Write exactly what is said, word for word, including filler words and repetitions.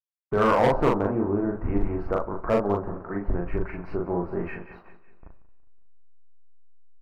There are also many lunar deities that were prevalent in Greek and Egyptian civilizations.